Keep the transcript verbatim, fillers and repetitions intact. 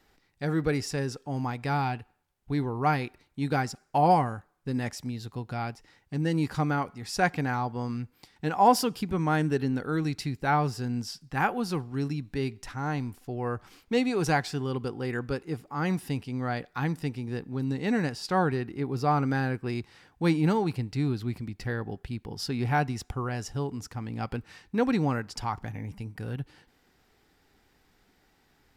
Everybody says, oh my God, we were right. You guys are the next musical gods. And then you come out with your second album. And also keep in mind that in the early two thousands, that was a really big time for, maybe it was actually a little bit later, but if I'm thinking right, I'm thinking that when the internet started, it was automatically, wait, you know what we can do is we can be terrible people. So you had these Perez Hiltons coming up and nobody wanted to talk about anything good.